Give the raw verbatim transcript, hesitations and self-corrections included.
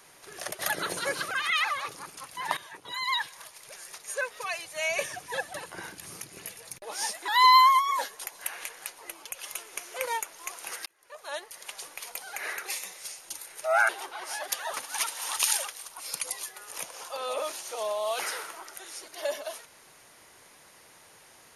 So crazy. Hello. Come on. Oh God.